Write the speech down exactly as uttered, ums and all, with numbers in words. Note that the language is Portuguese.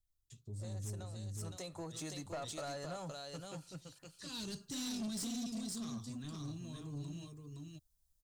Tipo, é, você não, você não tem curtido ir pra praia, não? praia, não? Cara, tem, mas eu não tenho carro, né? Eu não moro, não moro, não moro